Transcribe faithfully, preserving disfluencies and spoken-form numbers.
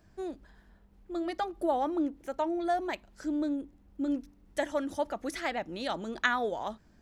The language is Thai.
มึงไม่ต้องกลัวว่ามึงจะต้องเริ่มใหม่คือมึงมึงจะทนคบกับผู้ชายแบบนี้หรอมึงเอาหรอ